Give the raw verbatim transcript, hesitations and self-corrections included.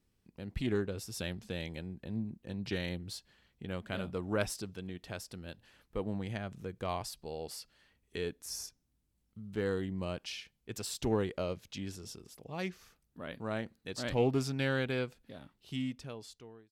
and Peter does the same thing, and, and, and James, you know, kind yeah. of the rest of the New Testament. But when we have the Gospels, it's very much, it's a story of Jesus's life. Right. Right. It's right. told as a narrative. Yeah. He tells stories.